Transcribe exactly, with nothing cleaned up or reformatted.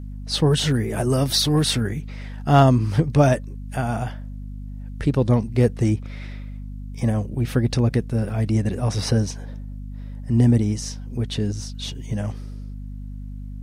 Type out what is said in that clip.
sorcery. I love sorcery. Um, but uh, people don't get the, you know, we forget to look at the idea that it also says enmities, which is, you know,